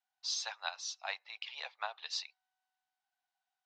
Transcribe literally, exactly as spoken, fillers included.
Cernas a été grièvement blessé.